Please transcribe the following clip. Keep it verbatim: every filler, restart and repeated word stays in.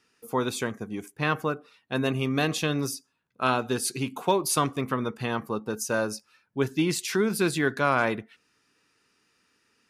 For the Strength of Youth pamphlet. And then he mentions uh, this, he quotes something from the pamphlet that says, with these truths as your guide,